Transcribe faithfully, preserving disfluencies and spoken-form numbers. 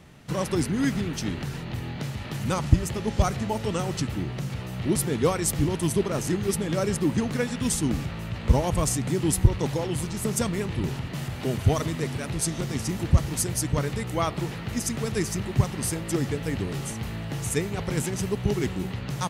Cross dois mil e vinte. Na pista do Parque Motonáutico. Os melhores pilotos do Brasil e os melhores do Rio Grande do Sul. Prova seguindo os protocolos do distanciamento, conforme decreto cinquenta e cinco mil quatrocentos e quarenta e quatro e cinquenta e cinco mil quatrocentos e oitenta e dois. Sem a presença do público, a